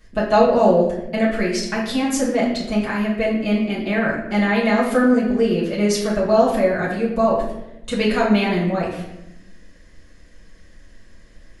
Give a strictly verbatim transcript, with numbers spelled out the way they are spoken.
But though old and a priest, I can't submit to think I have been in an error, and I now firmly believe it is for the welfare of you both to become man and wife.